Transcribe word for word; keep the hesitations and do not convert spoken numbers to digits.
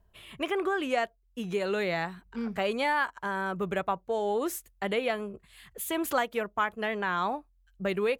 Ini kan gue lihat I G lo ya, hmm. kayaknya uh, beberapa post ada yang seems like your partner now. By the way,